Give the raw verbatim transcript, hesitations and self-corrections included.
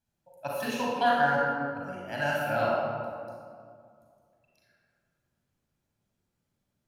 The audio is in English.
official partner of the N F L.